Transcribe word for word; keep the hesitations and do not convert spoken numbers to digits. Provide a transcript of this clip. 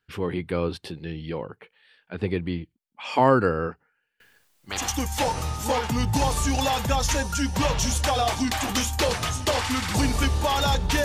before he goes to New York. I think it'd be harder. Je te fuck, fuck le doigt sur la gâchette du bloc jusqu'à la rupture de stock. Stock, le bruit ne fait pas la guerre.